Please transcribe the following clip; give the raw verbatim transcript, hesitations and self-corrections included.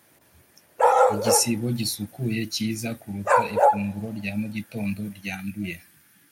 igisibo gisukuye cyiza kuruta ifunguro rya mugitondo ryanduye